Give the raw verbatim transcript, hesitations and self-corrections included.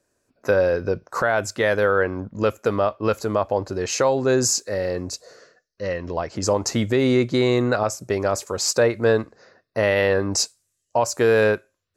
the the crowds gather and lift them up, lift him up onto their shoulders, and and like he's on T V again, asked, being asked for a statement, and Oscar